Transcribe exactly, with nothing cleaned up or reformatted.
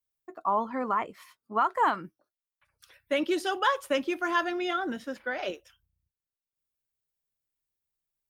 all her life. Welcome. Thank you so much. Thank you for having me on. This is great.